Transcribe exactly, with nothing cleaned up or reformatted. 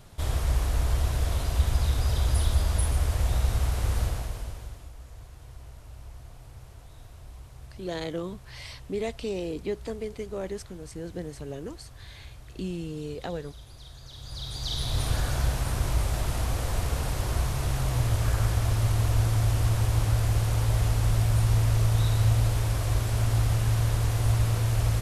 Claro, mira que yo también tengo varios conocidos venezolanos y, ah, bueno,